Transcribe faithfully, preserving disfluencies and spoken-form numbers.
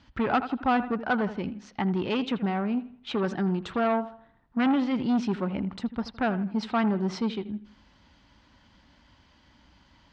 preoccupied with other things, and the age of Mary, she was only twelve, rendered it easy for him to postpone his final decision.